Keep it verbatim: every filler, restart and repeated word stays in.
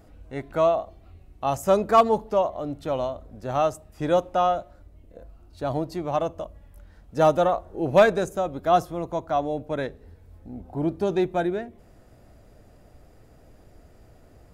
एक आशंका मुक्त अंचल जहाँ स्थिरता चाहूँगी भारत, जहाद्वारा उभय देश विकासमूलक काम उपरे गुरुत्व दे पारिबे।